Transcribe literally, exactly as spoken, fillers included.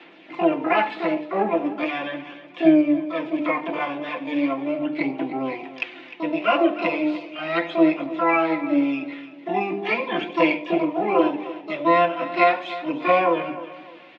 So wax tape over the batter to, as we talked about in that video, lubricate the blade. In the other case, I actually applied the blue painter's tape to the wood and then attached the pattern